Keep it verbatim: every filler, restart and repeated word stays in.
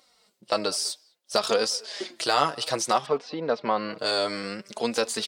Landessache ist. Klar, ich kann es nachvollziehen, dass man ähm, grundsätzlich